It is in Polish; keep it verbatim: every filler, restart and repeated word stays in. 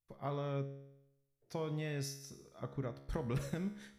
ale to nie jest akurat problem,